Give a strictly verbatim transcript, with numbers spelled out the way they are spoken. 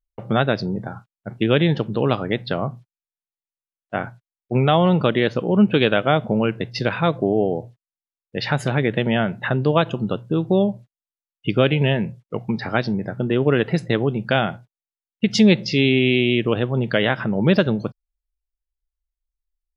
조금 낮아집니다. 비거리는 조금 더 올라가겠죠. 자, 공 나오는 거리에서 오른쪽에다가 공을 배치를 하고 샷을 하게 되면 탄도가 좀 더 뜨고 비거리는 조금 작아집니다. 근데 이거를 테스트 해보니까 피칭 웨지로 해보니까 약 한 오 미터 정도